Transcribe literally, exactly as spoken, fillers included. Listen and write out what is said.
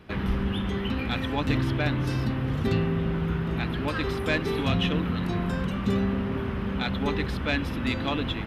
At what expense? At what expense to our children? At what expense to the ecology?